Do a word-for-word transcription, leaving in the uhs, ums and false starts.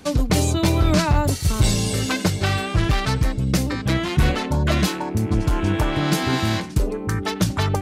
the whistle, we're out of time.